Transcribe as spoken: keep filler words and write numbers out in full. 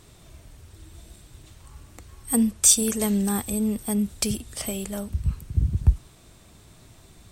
An thi lem nain an ṭih hlei lo.